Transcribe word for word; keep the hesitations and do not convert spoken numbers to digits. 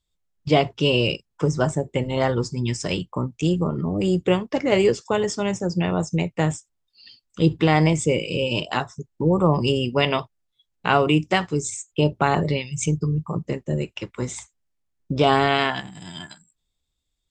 ya que pues vas a tener a los niños ahí contigo, ¿no? Y pregúntale a Dios cuáles son esas nuevas metas y planes eh, eh, a futuro. Y bueno, ahorita pues qué padre, me siento muy contenta de que pues ya